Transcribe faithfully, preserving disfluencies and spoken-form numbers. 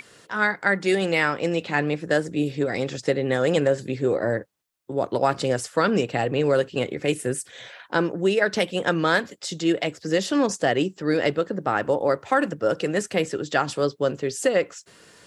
are, are doing now in the Academy, for those of you who are interested in knowing, and those of you who are watching us from the Academy, we're looking at your faces. Um, we are taking a month to do expositional study through a book of the Bible or part of the book. In this case, it was Joshua's one through six.